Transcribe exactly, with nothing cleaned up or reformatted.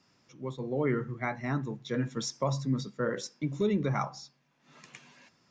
was a lawyer who had handled Jennifer's posthumous affairs, including the house.